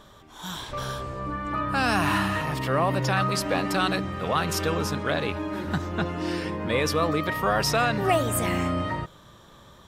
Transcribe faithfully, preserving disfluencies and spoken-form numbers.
After all the time we spent on it, the wine still isn't ready. May as well leave it for our son. Razor.